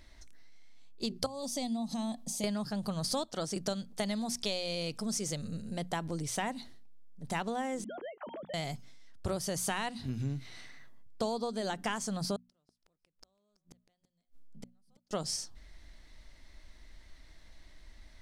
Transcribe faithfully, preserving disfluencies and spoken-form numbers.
Y todos se enojan, se enojan con nosotros y ton, tenemos que, ¿cómo se dice? Metabolizar, metabolize, eh, procesar uh-huh. todo de la casa nosotros, porque todos dependen de nosotros.